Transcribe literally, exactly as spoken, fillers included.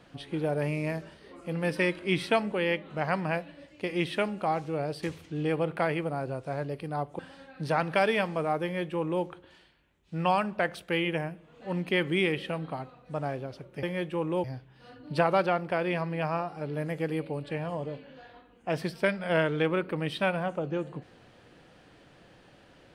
की जा रही हैं। इनमें से एक ई-श्रम को एक वहम है कि ई-श्रम कार्ड जो है सिर्फ लेबर का ही बनाया जाता है, लेकिन आपको जानकारी हम बता देंगे जो लोग नॉन टैक्स पेड हैं उनके भी ई-श्रम कार्ड बनाए जा सकते हैं। जो लोग हैं ज़्यादा जानकारी हम यहाँ लेने के लिए पहुँचे हैं और असिस्टेंट लेबर कमिश्नर हैं प्रद्युत गुप्ता।